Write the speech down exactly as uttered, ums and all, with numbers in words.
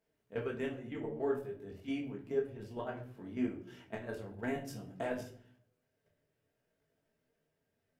Evidently, you were worth it, that he would give his life for you. And as a ransom, as